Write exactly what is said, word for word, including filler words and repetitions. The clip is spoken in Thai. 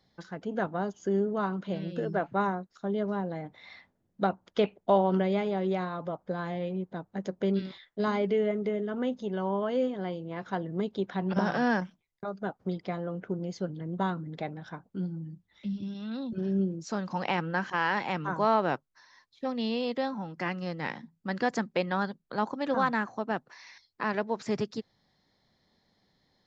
อะค่ะ ที่แบบว่าซื้อวางแผอืนเพื่อแบบมว่า เขาเรียกว่าอะไรอะ แบบเก็บออมระยะยาว ๆ แบบราย แบบอาจจะเป็นอืรายเดืม อน เดือนละไม่กี่ร้อย อะไรอย่างเงี้ยค่ะ หรือไม่กี่พันบาท อา ๆ ก็แบบมีการลงทุนในส่วนนั้นบ้างเหมือนกันน่ะค่ะ อืม อืมอืม ส่วนของแอมนะคะ แอมค่ก็ะ แบบช่วงนี้เรื่องของการเงินอ่ะมันก็จำเป็นเนาะ เราก็ไม่ครู้่ว่าอะ นาคตแบบ อ่า ระบบเศรษฐกิจ